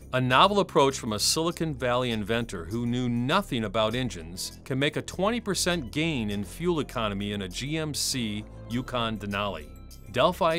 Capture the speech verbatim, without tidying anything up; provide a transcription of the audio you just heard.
A novel approach from a Silicon Valley inventor who knew nothing about engines can make a twenty percent gain in fuel economy in a G M C Yukon Denali. Delphi